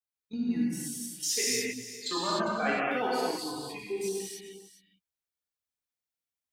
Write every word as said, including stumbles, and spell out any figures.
immense city surrounded by thousands of people